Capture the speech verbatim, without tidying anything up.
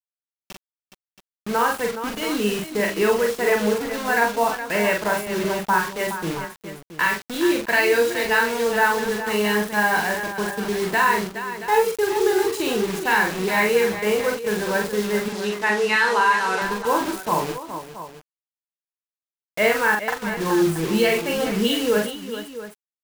Nossa, que delícia. Eu gostaria muito de morar é, próximo de um parque assim. Aqui, para eu chegar num lugar onde tem essa, essa possibilidade, é uns cinco minutinhos, sabe? E aí é bem gostoso. Eu gosto de vezes de caminhar lá na hora do pôr do sol. É maravilhoso. E aí tem um rio assim.